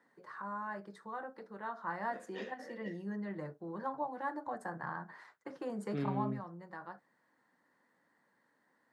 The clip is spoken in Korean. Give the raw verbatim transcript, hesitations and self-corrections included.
다 이렇게 조화롭게 돌아가야지 사실은 이윤을 내고 성공을 하는 거잖아. 특히 인제 경험이 음. 없는 나 같